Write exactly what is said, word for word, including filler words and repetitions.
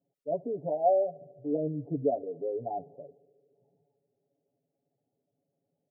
Let this all blend together very nicely.